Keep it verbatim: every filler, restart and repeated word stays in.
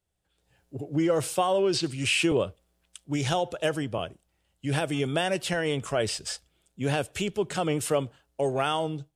We are followers of Yeshua. We help everybody. You have a humanitarian crisis. You have people coming from around